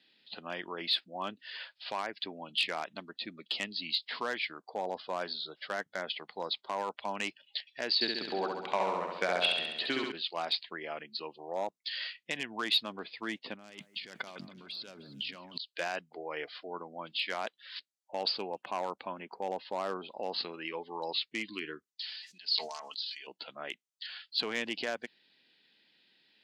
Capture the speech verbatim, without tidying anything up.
tonight, race one, five to one shot. Number two, Mackenzie's Treasure qualifies as a Trackmaster Plus power pony, has hit the board in power and fashion in two of his last three outings overall. And in race number three tonight, check out number seven, Jones Bad Boy, a four to one shot. Also a power pony qualifier, is also the overall speed leader in this allowance field tonight. So handicapping